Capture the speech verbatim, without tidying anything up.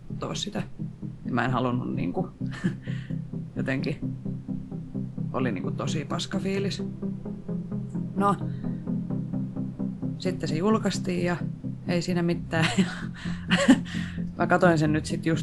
katsoa sitä. Mä en halunnut niinku jotenkin, oli niinku tosi paska fiilis. No, sitten se julkaistiin ja ei siinä mitään. Mä katsoin sen nyt sit just